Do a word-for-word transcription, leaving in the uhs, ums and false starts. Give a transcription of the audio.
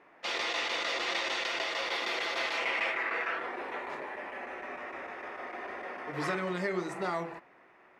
If there's anyone here with us now,